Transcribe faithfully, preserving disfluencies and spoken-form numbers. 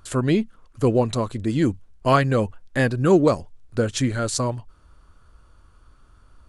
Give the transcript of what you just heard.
For me, the one talking to you, I know and know well that she has some